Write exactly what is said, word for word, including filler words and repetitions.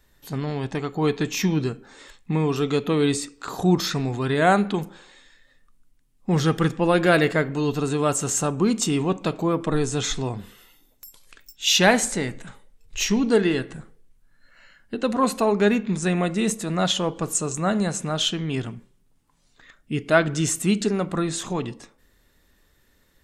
Ну, это какое-то чудо. Мы уже готовились к худшему варианту, уже предполагали, как будут развиваться события, и вот такое произошло. Счастье это? Чудо ли это? Это просто алгоритм взаимодействия нашего подсознания с нашим миром. И так действительно происходит.